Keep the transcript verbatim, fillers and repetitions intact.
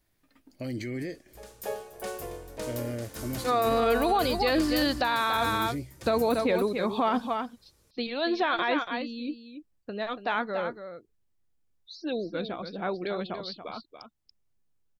I enjoyed it. 呃, 呃，如果你今天是搭德国铁路的话，理论上 I C 可能要搭个四五个小时，还五六个小时吧。